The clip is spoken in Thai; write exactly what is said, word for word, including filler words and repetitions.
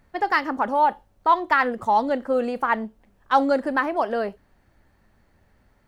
ไม่ต้องการคำขอโทษต้องการขอเงินคืนรีฟันเอาเงินคืนมาให้หมดเลย